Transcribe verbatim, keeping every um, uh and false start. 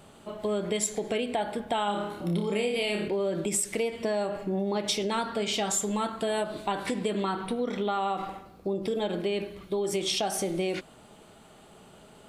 descoperit atâta durere discretă, măcinată și asumată atât de matur la un tânăr de douăzeci și șase de